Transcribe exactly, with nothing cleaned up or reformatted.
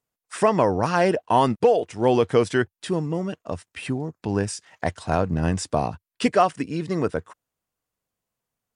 From a ride on Bolt roller coaster to a moment of pure bliss at Cloud nine Spa. Kick off the evening with a